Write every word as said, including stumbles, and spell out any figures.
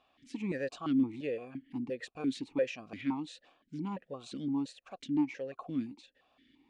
Considering the time of year and the exposed situation of the house, the night was almost preternaturally quiet.